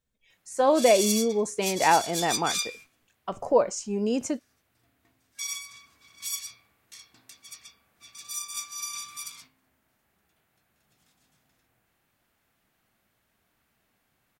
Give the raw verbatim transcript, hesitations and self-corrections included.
so that you will stand out in that market. Of course, you need to